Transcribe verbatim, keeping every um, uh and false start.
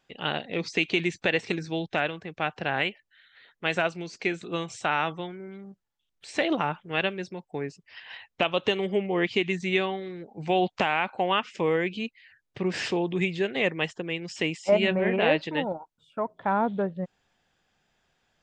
Ah, eu sei que eles parece que eles voltaram um tempo atrás, mas as músicas que eles lançavam, não- sei lá, não era a mesma coisa. Tava tendo um rumor que eles iam voltar com a Ferg pro show do Rio de Janeiro, mas também não sei É se é verdade, né? mesmo? Chocada, gente.